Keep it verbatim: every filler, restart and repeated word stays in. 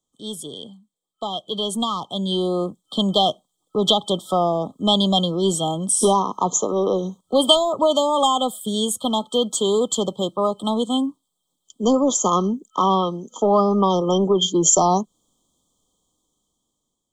easy, but it is not, and you can get rejected for many, many reasons. Yeah, absolutely. Was there were there a lot of fees connected too to the paperwork and everything? There were some. Um, for my language visa,